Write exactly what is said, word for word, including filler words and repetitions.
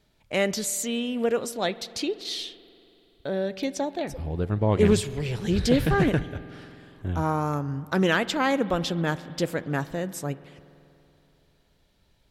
and to see what it was like to teach uh, kids out there. It's a whole different ballgame. It was really different. yeah. um, I mean, I tried a bunch of meth- different methods, like